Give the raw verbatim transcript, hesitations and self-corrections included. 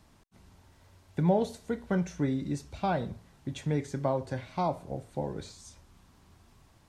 The most frequent tree is pine, which makes about a half of forests.